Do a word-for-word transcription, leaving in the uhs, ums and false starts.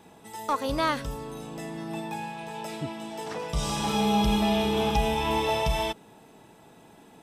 Okay na.